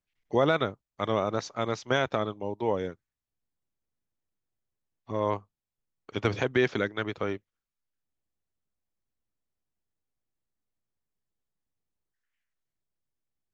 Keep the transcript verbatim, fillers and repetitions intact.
ولا انا انا انا انا سمعت عن الموضوع يعني. اه. انت بتحب ايه في الاجنبي طيب؟